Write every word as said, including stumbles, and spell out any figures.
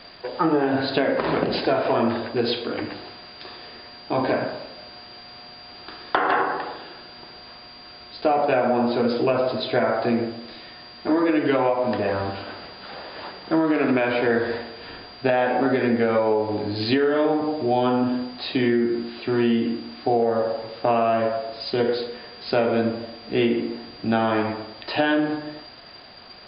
I'm going to start putting stuff on this spring. Okay. Stop that one so it's less distracting. And we're going to go up and down. And we're going to measure that. We're going to go zero, one, two, three, four, five, six, seven, eight, nine, ten.